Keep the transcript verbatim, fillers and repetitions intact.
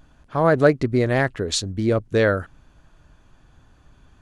How I'd like to be an actress and be up there.